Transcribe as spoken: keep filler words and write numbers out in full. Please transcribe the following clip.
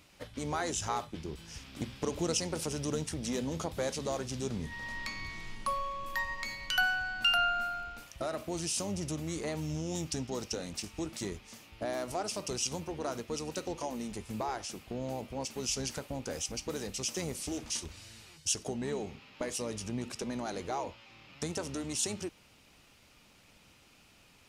e mais rápido. E procura sempre fazer durante o dia, nunca perto da hora de dormir. Agora, a posição de dormir é muito importante. Por quê? É, vários fatores, vocês vão procurar depois, eu vou até colocar um link aqui embaixo com, com as posições que acontecem. Mas, por exemplo, se você tem refluxo, você comeu perto da hora de dormir, o que também não é legal, tenta dormir sempre